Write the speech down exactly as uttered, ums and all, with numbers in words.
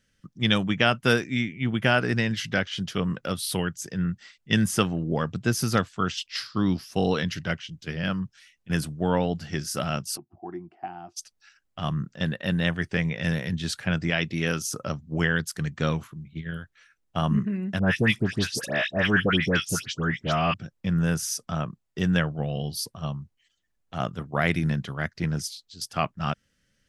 you know, we got the you, we got an introduction to him of sorts in in Civil War, but this is our first true full introduction to him and his world, his uh, supporting cast, um, and and everything, and, and just kind of the ideas of where it's going to go from here. Um, mm-hmm. And I think that just everybody does such a great job in this, um, in their roles. Um, uh, the writing and directing is just top notch.